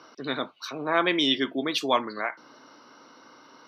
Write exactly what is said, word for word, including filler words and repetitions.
นะครับครั้งหน้าไม่มีคือกูไม่ชวนมึงละ